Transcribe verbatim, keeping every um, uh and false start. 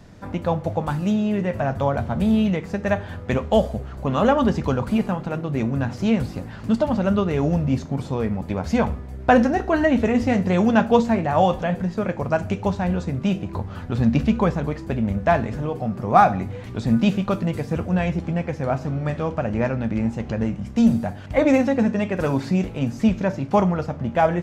un poco más libre para toda la familia, etcétera. Pero ojo, cuando hablamos de psicología estamos hablando de una ciencia, no estamos hablando de un discurso de motivación. Para entender cuál es la diferencia entre una cosa y la otra es preciso recordar qué cosa es lo científico. Lo científico es algo experimental, es algo comprobable. Lo científico tiene que ser una disciplina que se basa en un método para llegar a una evidencia clara y distinta. Evidencia que se tiene que traducir en cifras y fórmulas aplicables